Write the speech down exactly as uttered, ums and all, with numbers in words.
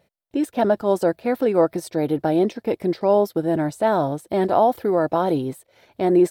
These chemicals are carefully orchestrated by intricate controls within our cells and all through our bodies, and these